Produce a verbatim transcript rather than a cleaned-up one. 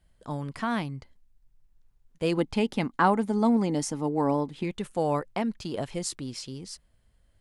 own kind. They would take him out of the loneliness of a world heretofore empty of his species,